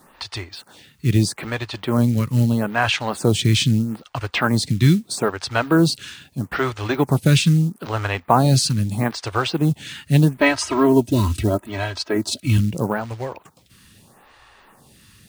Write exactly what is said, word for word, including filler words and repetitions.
entities. It is committed to doing what only a National Association of Attorneys can do: serve its members, improve the legal profession, eliminate bias and enhance diversity, and advance the rule of law throughout the United States and around the world.